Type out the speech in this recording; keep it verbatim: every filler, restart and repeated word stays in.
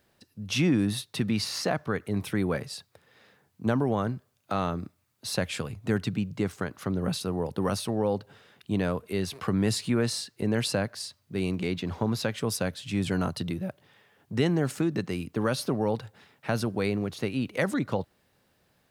Jews to be separate in three ways. Number one, um, sexually. They're to be different from the rest of the world. The rest of the world, you know, is promiscuous in their sex. They engage in homosexual sex. Jews are not to do that. Then their food that they eat. The rest of the world has a way in which they eat. Every culture